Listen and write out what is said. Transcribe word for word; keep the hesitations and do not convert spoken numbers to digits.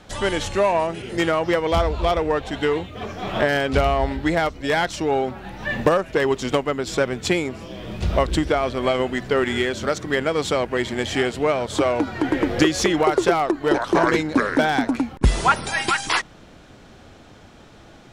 Finish strong. You know, we have a lot of lot of work to do, and um, we have the actual birthday, which is November seventeenth of two thousand eleven, will be thirty years. So that's going to be another celebration this year as well. So, D C, watch out. We're coming back.